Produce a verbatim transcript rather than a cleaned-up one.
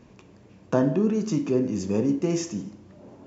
Tandoori Chicken is very tasty